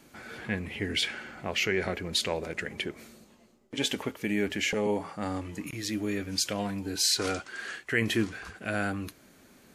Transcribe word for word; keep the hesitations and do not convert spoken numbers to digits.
And here's, I'll show you how to install that drain tube. Just a quick video to show um, the easy way of installing this uh, drain tube. Um,